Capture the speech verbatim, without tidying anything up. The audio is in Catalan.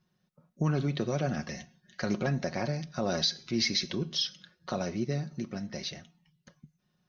Una lluitadora nata, que li planta cara a les vicissituds que la vida li planteja.